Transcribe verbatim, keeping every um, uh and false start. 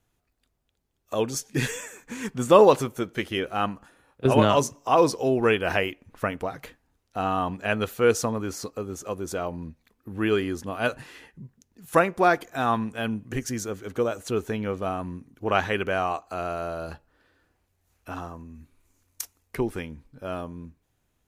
I'll just... There's not a lot to pick here. Um, I, I was I was all ready to hate Frank Black. Um, and the first song of this of this of this album really is not. Uh, Frank Black um, and Pixies have, have got that sort of thing of um, what I hate about uh, um, Cool Thing. Um,